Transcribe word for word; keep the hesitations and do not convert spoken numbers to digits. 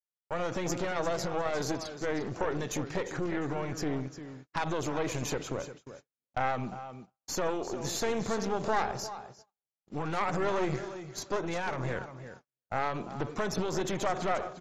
One of the things that came out of the lesson was it's very important that you pick who you're going to have those relationships with. Um, so the same principle applies. We're not really splitting the atom here. Um, the principles that you talked about